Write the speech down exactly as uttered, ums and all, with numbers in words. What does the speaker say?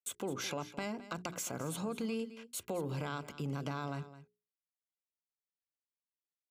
spolu šlape a tak se rozhodli spolu hrát i nadále.